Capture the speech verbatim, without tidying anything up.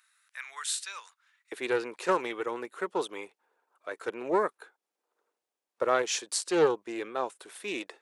And worse still, if he doesn't kill me but only cripples me, I couldn't work. But I should still be a mouth to feed.